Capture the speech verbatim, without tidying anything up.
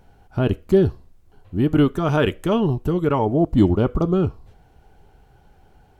Herke. Vi bruker herka til å grave opp jordeple med.